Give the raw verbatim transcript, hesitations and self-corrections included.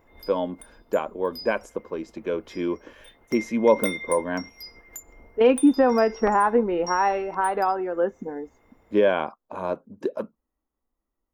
film dot org. That's the place to go to. Casey, welcome to the program. Thank you so much for having me. Hi, hi to all your listeners. Yeah, uh, th-